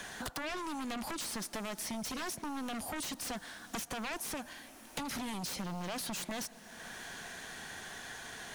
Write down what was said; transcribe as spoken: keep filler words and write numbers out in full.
актуальными, нам хочется оставаться интересными, нам хочется оставаться инфлюенсерами, раз уж нас